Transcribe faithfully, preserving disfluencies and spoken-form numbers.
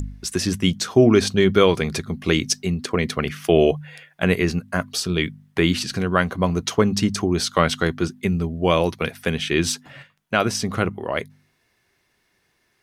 This is the tallest new building to complete in twenty twenty-four, and it is an absolute beast. It's going to rank among the twenty tallest skyscrapers in the world when it finishes. Now, this is incredible, right?